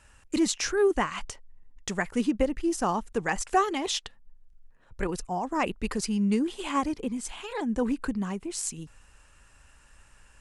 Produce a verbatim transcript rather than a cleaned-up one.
It is true that, directly he bit a piece off, the rest vanished. But it was all right because he knew he had it in his hand, though he could neither see